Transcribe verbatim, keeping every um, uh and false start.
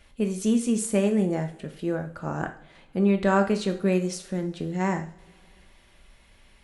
It is easy sailing after a few are caught, and your dog is your greatest friend you have.